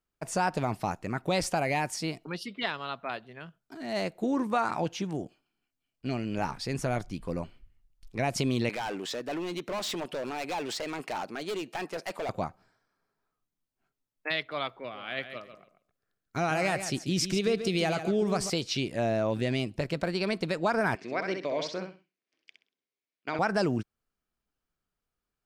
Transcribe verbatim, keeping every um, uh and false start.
cazzate van fatte, ma questa, ragazzi, come si chiama la pagina? Eh, Curva O C V, non là, senza l'articolo. Grazie mille Gallus, eh. Da lunedì prossimo torno, eh Gallus, sei mancato, ma ieri tanti, eccola qua. Eccola qua, eccola qua. Allora ragazzi, ragazzi iscrivetevi, iscrivetevi alla, alla curva, curva se ci, eh, ovviamente, perché praticamente, guarda un attimo, guarda, guarda i post, no, guarda l'ultimo.